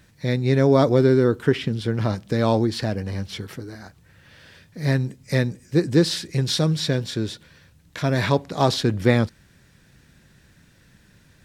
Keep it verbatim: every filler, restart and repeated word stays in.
And you know what? Whether they were Christians or not, they always had an answer for that. And and th- this, in some senses, kind of helped us advance.